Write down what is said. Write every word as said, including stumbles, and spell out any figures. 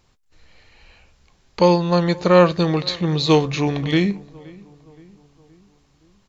полнометражный мультфильм зов джунглей